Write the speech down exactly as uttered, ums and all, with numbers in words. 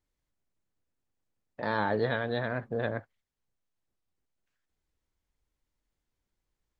À vậy hả, vậy hả, vậy hả.